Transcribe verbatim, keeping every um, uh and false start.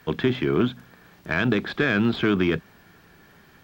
tissues and extends through the